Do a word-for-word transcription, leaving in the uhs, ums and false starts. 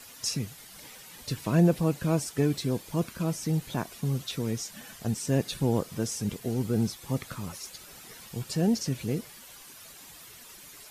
two. To find the podcast, go to your podcasting platform of choice and search for the Saint Albans Podcast. Alternatively,